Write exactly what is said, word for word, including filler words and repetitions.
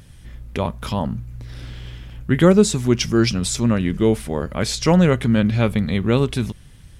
dot com. Regardless of which version of Sonar you go for, I strongly recommend having a relatively